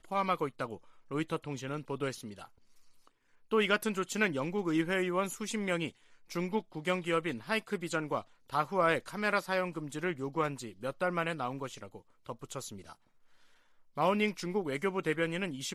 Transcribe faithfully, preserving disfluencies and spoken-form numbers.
포함하고 있다고 로이터 통신은 보도했습니다. 또 이 같은 조치는 영국 의회의원 수십 명이 중국 국영기업인 하이크비전과 다후아의 카메라 사용 금지를 요구한 지 몇 달 만에 나온 것이라고 덧붙였습니다. 마오닝 중국 외교부 대변인은